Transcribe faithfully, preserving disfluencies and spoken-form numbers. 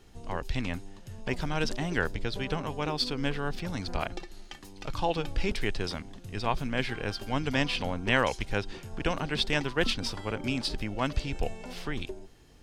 our opinion, may come out as anger because we don't know what else to measure our feelings by. A call to patriotism is often measured as one-dimensional and narrow because we don't understand the richness of what it means to be one people, free.